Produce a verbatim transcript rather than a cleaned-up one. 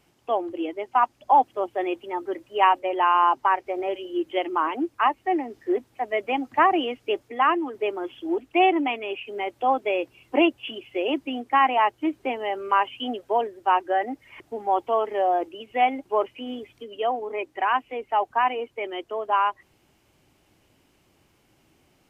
octombrie, de fapt opt o să ne vină hârtia de la partenerii germani, astfel încât să vedem care este planul de măsuri, termene și metode precise prin care aceste mașini Volkswagen cu motor diesel vor fi, știu eu, retrase sau care este metoda